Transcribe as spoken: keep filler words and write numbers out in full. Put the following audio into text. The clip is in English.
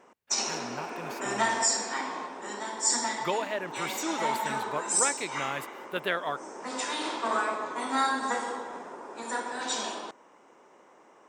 I'm not going to stand there. Go ahead and pursue those things, but recognize that there are... Retreat board and then the... is approaching.